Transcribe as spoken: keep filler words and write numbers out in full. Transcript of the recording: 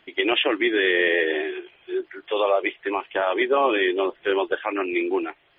y que no se olvide todas las víctimas que ha habido y no debemos dejarnos ninguna.